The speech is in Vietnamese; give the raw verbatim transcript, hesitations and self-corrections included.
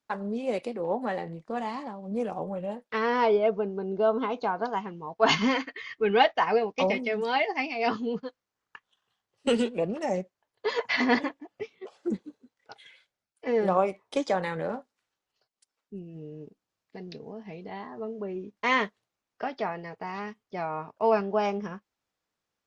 Anh với lại cái đũa mà làm gì có đá đâu, với lộn rồi đó. À vậy mình mình gom hai trò đó lại thành một quá. Mình mới tạo ra một cái trò Ủa, chơi mới đó, thấy hay không? đỉnh rồi. Ừ. Rồi, cái trò nào nữa? Ừm, Canh đũa, thảy đá, bắn bi. À, có trò nào ta? Trò ô ăn quan hả?